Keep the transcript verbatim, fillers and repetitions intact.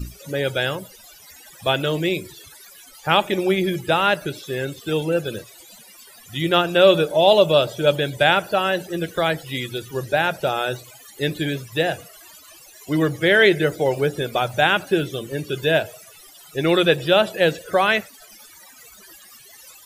may abound? By no means. How can we who died to sin still live in it? Do you not know that all of us who have been baptized into Christ Jesus were baptized into His death? We were buried, therefore, with Him by baptism into death, in order that just as Christ